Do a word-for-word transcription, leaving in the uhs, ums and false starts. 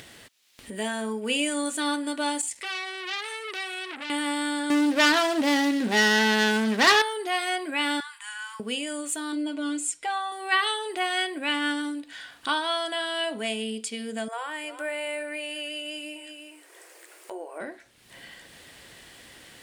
The wheels on the bus go round, round and round, round and round. The wheels on the bus go round and round on our way to the library. Or